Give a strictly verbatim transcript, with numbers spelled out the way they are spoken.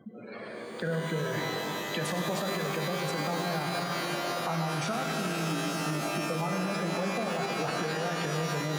Creo que, que son cosas que, que tengo que sentarme a, a analizar y, y, y tomar en cuenta las, las prioridades que debo tener